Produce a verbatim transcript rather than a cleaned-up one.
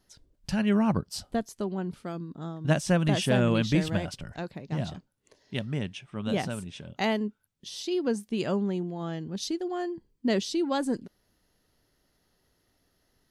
Tanya Roberts. That's the one from um, That seventies that Show and Beastmaster. Right? Okay, gotcha. Yeah. yeah, Midge from That yes. seventies Show. And she was the only one. Was she the one? No, she wasn't.